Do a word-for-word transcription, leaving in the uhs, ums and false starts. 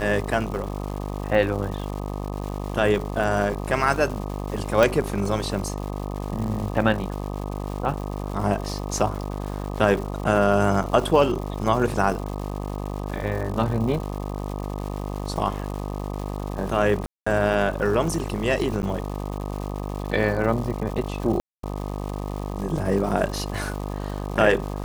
آه كانبرا. حلو ماشي. طيب آه كم عدد الكواكب في النظام الشمسي؟ مم، تمانية. صح. عاش صح. طيب آه أطول نهر في العالم؟ آه نهر النيل. صح. حلو. طيب آه الرمز الكيميائي للمية؟ آه رمز كيميائي اتش تو او. للعيب عاش. طيب